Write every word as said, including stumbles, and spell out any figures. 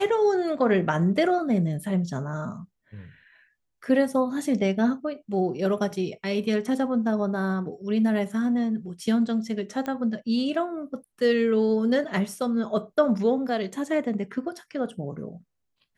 새로운 거를 만들어내는 삶이잖아. 음, 그래서 사실 내가 하고, 있- 뭐, 여러 가지 아이디어를 찾아본다거나, 뭐, 우리나라에서 하는 뭐, 지원 정책을 찾아본다, 이런 것들로는 알 수 없는 어떤 무언가를 찾아야 되는데, 그거 찾기가 좀 어려워.